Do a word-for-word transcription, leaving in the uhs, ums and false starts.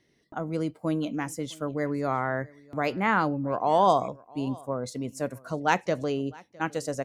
a really poignant message for where we are right now when we're all being forced. I mean, sort of collectively, not just as a